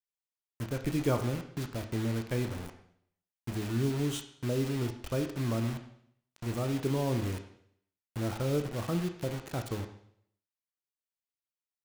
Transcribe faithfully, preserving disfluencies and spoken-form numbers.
The Deputy Governor is backing Maracaibo. The mules laden with plate and money to the Valle de Marne, and a herd of a hundred head of cattle.